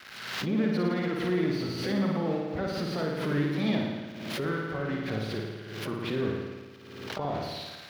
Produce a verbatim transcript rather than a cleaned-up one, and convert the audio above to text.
Needed to later-free is sustainable, pesticide-free, and third-party tested for purity. Plus,